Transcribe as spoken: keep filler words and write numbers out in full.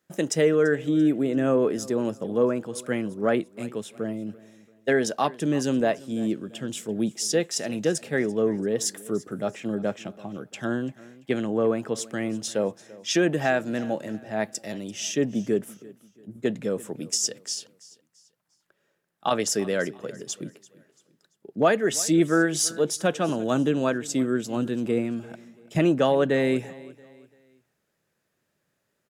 Jonathan Taylor, he, we know, is dealing with a low ankle sprain, right ankle sprain. There is optimism that he returns for week six, and he does carry low risk for production reduction upon return, given a low ankle sprain, so should have minimal impact, and he should be good, for, good to go for week six. Obviously, they already played this week. Wide receivers, let's touch on the London wide receivers, London game. Kenny Golladay,